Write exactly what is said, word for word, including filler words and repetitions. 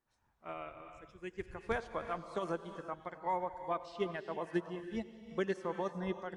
Хочу зайти в кафешку, а там все забито, там парковок вообще нет, а возле ди эм ви были свободные парковки.